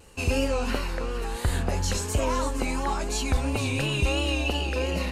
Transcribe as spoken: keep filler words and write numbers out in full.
Just tell me what you need.